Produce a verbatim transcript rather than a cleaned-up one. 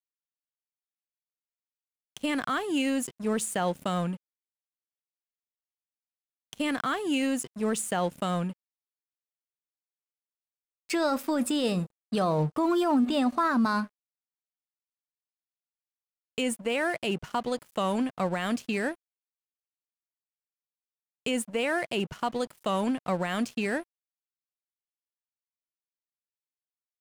Can I use your cell phone? Can I use your cell phone? 这附近有公用电话吗？ Is there a public phone around here? Is there a public phone around here?